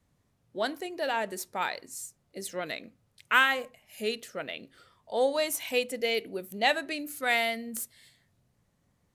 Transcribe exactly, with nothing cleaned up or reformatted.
One thing that I despise is running. I hate running. Always hated it. We've never been friends.